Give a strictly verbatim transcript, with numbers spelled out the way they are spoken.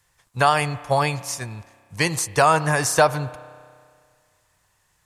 nine points and Vince Dunn has seven